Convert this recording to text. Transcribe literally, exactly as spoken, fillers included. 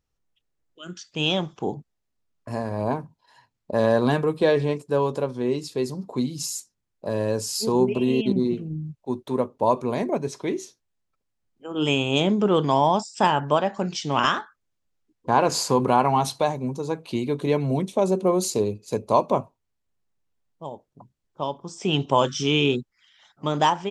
Quanto tempo? É, é, lembro que a gente da outra vez fez um quiz, é, Eu sobre lembro. cultura pop. Lembra desse quiz? Eu lembro. Nossa, bora continuar? Cara, sobraram as perguntas aqui que eu queria muito fazer para você. Você topa? Topo. Topo sim, pode mandar